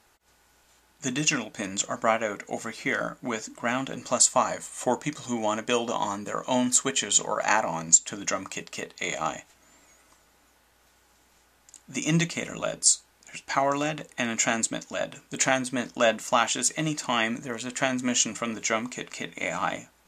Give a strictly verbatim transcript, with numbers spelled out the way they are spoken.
The digital pins are brought out over here with ground and plus five for people who want to build on their own switches or add-ons to the DrumKit Kit A I. The indicator L E Ds. There's power L E D and a transmit L E D. The transmit L E D flashes anytime there is a transmission from the DrumKit Kit A I